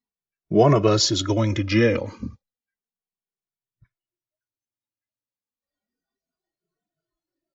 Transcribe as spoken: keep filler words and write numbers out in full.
One of us is going to jail.